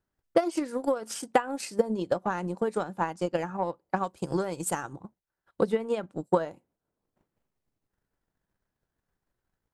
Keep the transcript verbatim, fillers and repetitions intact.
但是如果是当时的你的话，你会转发这个，然后然后评论一下吗？我觉得你也不会。